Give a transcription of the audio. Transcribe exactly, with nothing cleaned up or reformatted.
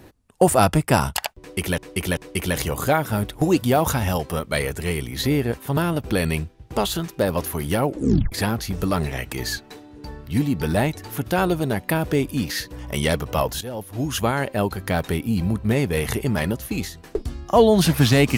of A P K. Ik leg, ik, leg, ik leg jou graag uit hoe ik jou ga helpen bij het realiseren van een planning passend bij wat voor jouw organisatie belangrijk is. Jullie beleid vertalen we naar K P I's en jij bepaalt zelf hoe zwaar elke K P I moet meewegen in mijn advies. Al onze verzekeringen